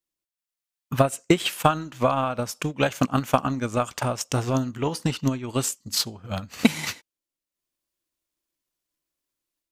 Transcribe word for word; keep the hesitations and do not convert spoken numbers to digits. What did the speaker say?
Was ich fand, war, dass du gleich von Anfang an gesagt hast, da sollen bloß nicht nur Juristen zuhören.